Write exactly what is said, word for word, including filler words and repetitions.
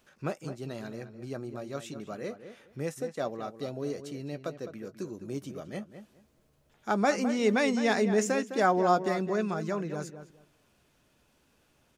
မအင်ဂျင်နီယာလည်းမီယာမီမှာရောက်ရှိနေပါတယ်မဲဆက်ကြဝလာပြန်ပွဲရဲ့အခြေအနေနဲ့ပတ်သက်ပြီးတော့သူ့ကိုမေးကြည့်ပါမယ်အမအင်ဂျင်မအင်ဂျင်အဲ့မဲဆက်ကြဝလာပြန်ပွဲမှာရောက်နေတာ